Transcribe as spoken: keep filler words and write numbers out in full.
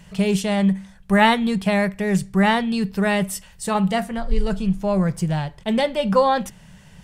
brand new characters, brand new threats, so I'm definitely looking forward to that. And then they go on to